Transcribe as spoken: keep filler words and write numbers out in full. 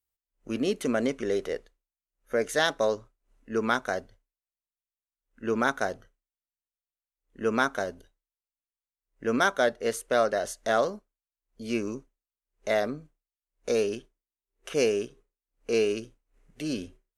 we need to manipulate it. For example, lumakad, lumakad, lumakad. Lumakad is spelled as L U M A K A D.